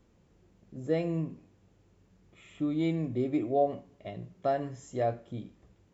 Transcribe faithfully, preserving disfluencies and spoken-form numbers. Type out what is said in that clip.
Zeng Shouyin David Wong and Tan Siah Kwee